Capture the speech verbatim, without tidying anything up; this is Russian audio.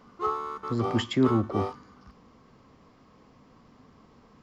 запусти руку